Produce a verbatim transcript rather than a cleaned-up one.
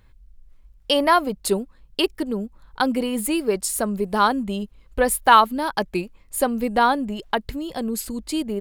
ਇਨ੍ਹਾਂ ਵਿੱਚੋਂ ਇੱਕ ਨੂੰ ਅੰਗਰੇਜ਼ੀ ਵਿੱਚ ਸੰਵਿਧਾਨ ਦੀ ਪ੍ਰਸਤਾਵਨਾ ਅਤੇ ਸੰਵਿਧਾਨ ਦੀ ਅੱਠਵੀਂ ਅਨੁਸੂਚੀ ਦੇ